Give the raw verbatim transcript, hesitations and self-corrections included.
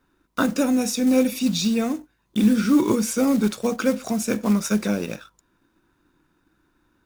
International fidjien, il joue au sein de trois clubs français pendant sa carrière.